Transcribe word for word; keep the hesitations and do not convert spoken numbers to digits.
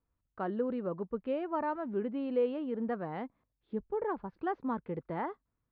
கல்லூரி வகுப்புக்கே வராம விடுதியிலேயே இருந்தவன், எப்புட்றா ஃபர்ஸ்ட் கிளாஸ் மார்க் எடுத்த?